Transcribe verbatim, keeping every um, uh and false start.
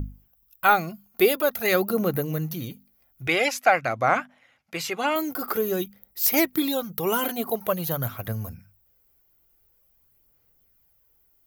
आं बे बाथ्रायाव गोमोदोंमोन दि बे स्टार्टआपआ बेसेबां गोख्रैयै से बिलियन डलारनि कम्पानि जानो हादोंमोन।